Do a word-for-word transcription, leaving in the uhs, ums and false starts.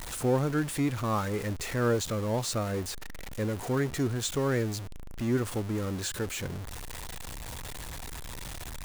four hundred feet high and terraced on all sides, and according to historians, beautiful beyond description.